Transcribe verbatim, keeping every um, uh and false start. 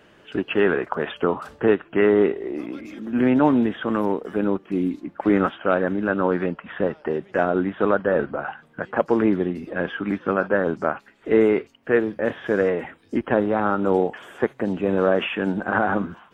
Ricevere questo, perché i miei nonni sono venuti qui in Australia nel millenovecentoventisette dall'isola d'Elba, a Capoliveri eh, sull'isola d'Elba, e per essere italiano second generation um,